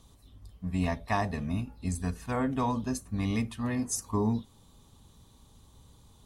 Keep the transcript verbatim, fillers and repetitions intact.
The Academy is the third oldest military school